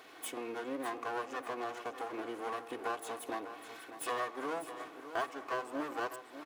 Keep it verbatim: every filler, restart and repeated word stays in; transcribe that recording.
չունների մանկավարժական աշխատողների որակի բարձրացման ծրագրով աճը կազմում է